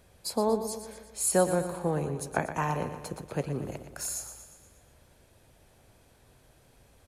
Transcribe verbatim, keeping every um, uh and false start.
Sold silver coins are added to the pudding mix.